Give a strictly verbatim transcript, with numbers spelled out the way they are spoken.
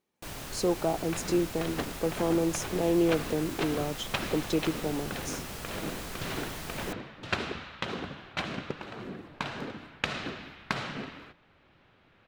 Soca and Steel Pan performance many of them in large, competitive formats.